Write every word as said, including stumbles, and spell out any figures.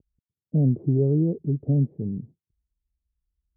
anterior retention.